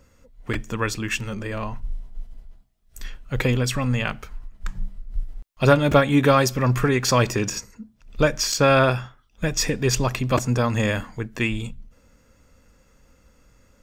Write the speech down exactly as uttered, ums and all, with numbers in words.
with the resolution that they are. Okay, let's run the app. I don't know about you guys, but I'm pretty excited. Let's uh, let's hit this lucky button down here with the